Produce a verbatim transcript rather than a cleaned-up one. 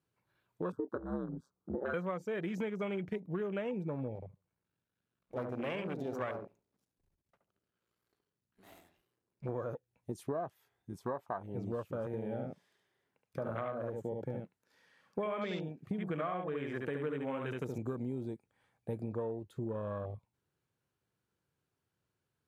What's with the names? That's what I said. These niggas don't even pick real names no more. Like, the name is just like... Man. What? It's rough. It's rough out here. It's rough out here, yeah. Kind of hard out here for a pimp. Well, I mean, people can always, if they really want to listen to some good music, they can go to... uh